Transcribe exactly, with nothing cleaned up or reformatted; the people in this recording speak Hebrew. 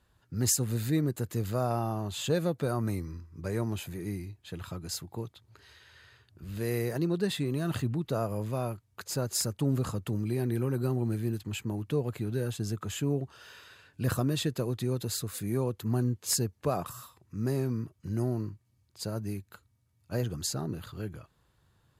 מסובבים את התיבה שבע פעמים ביום השביעי של חג הסוכות. ואני מודה שעניין חיבוט הערבה קצת סתום וחתום לי, אני לא לגמרי מבין את משמעותו, רק יודע שזה קשור לחמשת האותיות הסופיות, מנצפח, מם, נון, צדיק, אה, יש גם סמך, רגע.